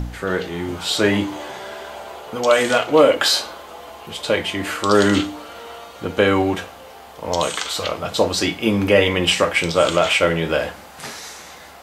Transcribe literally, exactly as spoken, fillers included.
through it, you will see the way that works. Just takes you through the build like so. That's obviously in-game instructions that that's showing you there.